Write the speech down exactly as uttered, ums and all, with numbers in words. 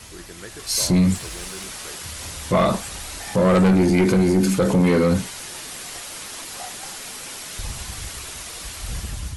Sim. Pá, fora da visita, a visita fica com medo, né?